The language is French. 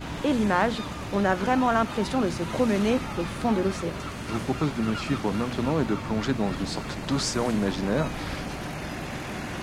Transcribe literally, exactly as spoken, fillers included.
et l'image, on a vraiment l'impression de se promener au fond de l'océan. Je vous propose de me suivre maintenant et de plonger dans une sorte d'océan imaginaire.